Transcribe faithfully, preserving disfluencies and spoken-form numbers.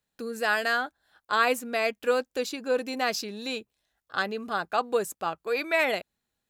तूं जाणा, आयज मॅट्रोंत तशी गर्दी नाशिल्ली आनी म्हाका बसपाकूय मेळ्ळें.